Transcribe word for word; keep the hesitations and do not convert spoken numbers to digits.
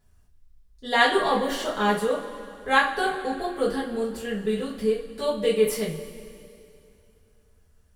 লালু অবশ্য আজও প্রাক্তন উপ প্রধানমন্ত্রীর বিরুদ্ধে তোপ দেগেছেন।